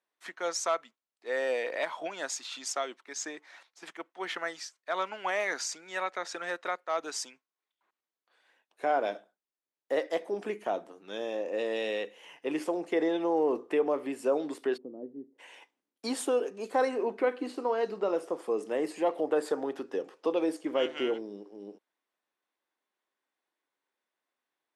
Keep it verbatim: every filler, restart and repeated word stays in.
fica, sabe, é, é ruim assistir, sabe? Porque você, você fica, poxa, mas ela não é assim e ela tá sendo retratada assim. Cara, é, é complicado, né? É, eles estão querendo ter uma visão dos personagens. Isso, e cara, o pior é que isso não é do The Last of Us, né? Isso já acontece há muito tempo. Toda vez que vai uhum. ter um... um...